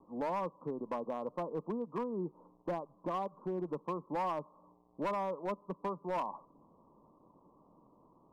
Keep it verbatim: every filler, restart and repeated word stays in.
laws created by God. If I, if we agree that God created the first laws, what are what's the first law?